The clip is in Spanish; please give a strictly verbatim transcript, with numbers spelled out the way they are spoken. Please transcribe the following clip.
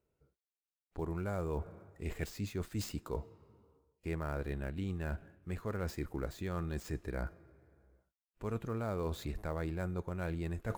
Por un lado, ejercicio físico, quema adrenalina, mejora la circulación, etcétera. Por otro lado, si está bailando con alguien, está